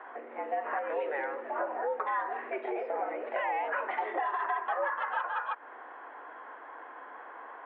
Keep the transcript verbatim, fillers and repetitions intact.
And that's how you email. Ah, sorry.